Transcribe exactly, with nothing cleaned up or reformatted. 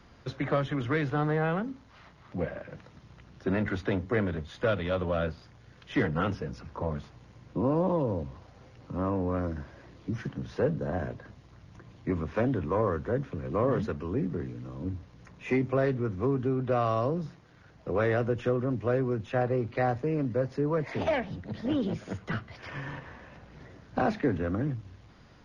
Just because she was raised on the island? Well, it's an interesting primitive study. Otherwise, sheer nonsense, of course. Oh. Well, uh, you shouldn't have said that. You've offended Laura dreadfully. Laura's mm-hmm. a believer, you know. She played with voodoo dolls the way other children play with Chatty Cathy and Betsy Wetsy. Harry, please stop it. Ask her, Jimmy.